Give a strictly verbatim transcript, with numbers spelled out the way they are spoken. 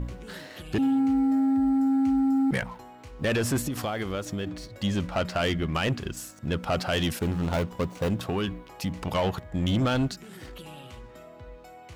Ja. Ja, das ist die Frage, was mit diese Partei gemeint ist. Eine Partei, die fünf Komma fünf Prozent holt, die braucht niemand.